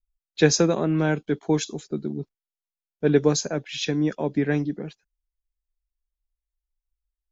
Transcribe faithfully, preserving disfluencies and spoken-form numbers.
جسد آن مرد به پشت افتاده بود و لباس ابریشمی آبی رنگی بر تن.